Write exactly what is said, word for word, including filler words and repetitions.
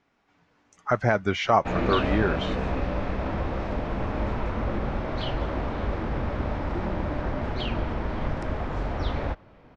I've had this shop for thirty years.